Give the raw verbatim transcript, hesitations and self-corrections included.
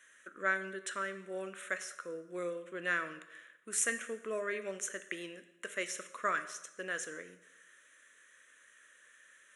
but round a time-worn fresco world-renowned, whose central glory once had been the face of Christ the Nazarene.